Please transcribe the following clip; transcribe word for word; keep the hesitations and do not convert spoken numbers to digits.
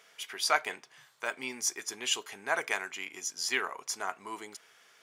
per second, that means its initial kinetic energy is zero. It's not moving.